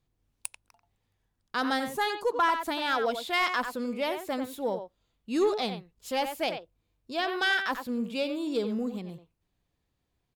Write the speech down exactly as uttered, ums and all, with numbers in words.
Amansan Kubatan a wɔhwɛ asomdwoe nsɛm so wɔ U N kyerɛ sɛ yɛmma asomdwoe ni yɛn mu hene.